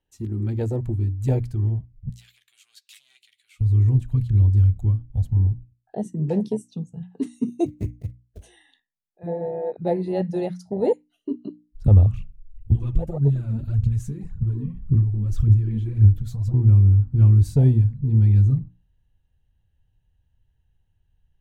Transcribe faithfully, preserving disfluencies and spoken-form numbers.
Si le magasin pouvait directement dire quelque chose, crier quelque chose aux gens, tu crois qu'il leur dirait quoi en ce moment ? Ah, c'est une bonne question, ça. euh, bah, j'ai hâte de les retrouver. Ça marche. On va pas tarder à, à te laisser, Manu. Donc, on va se rediriger tous ensemble vers le, vers le seuil du magasin.